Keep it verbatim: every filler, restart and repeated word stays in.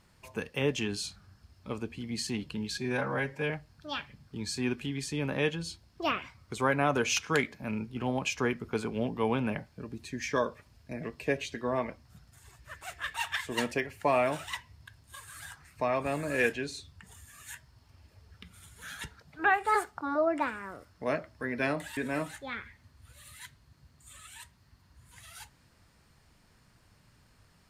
the edges of the P V C. Can you see that right there? Yeah. You can see the P V C on the edges? Yeah. Because right now they're straight, and you don't want straight because it won't go in there. It'll be too sharp, and it'll catch the grommet. So we're going to take a file, file down the edges. Bring it more down. What? Bring it down? See it now? Yeah.